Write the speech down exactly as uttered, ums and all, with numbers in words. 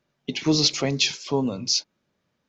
It was a strange furnace.